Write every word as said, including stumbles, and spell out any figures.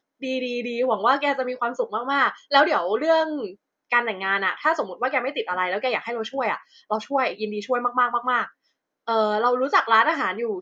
ดี ๆ ๆ หวังว่าแกจะมีความสุขมาก ๆ แล้วเดี๋ยวเรื่องการแต่งงานน่ะ ถ้าสมมุติว่าแกไม่ติดอะไร แล้วแกอยากให้เราช่วยอะ เราช่วย ยินดีช่วยมาก ๆ ๆ ๆ เอ่อ เรารู้จักร้านอาหารอยู่